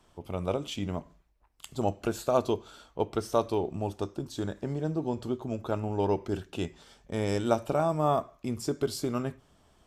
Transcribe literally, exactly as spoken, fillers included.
per andare al cinema. Insomma, ho prestato, ho prestato molta attenzione e mi rendo conto che comunque hanno un loro perché. Eh, la trama in sé per sé non è